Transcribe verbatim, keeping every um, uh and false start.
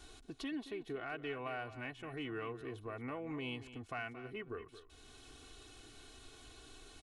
The tendency to idealize national heroes is by no means confined to the Hebrews.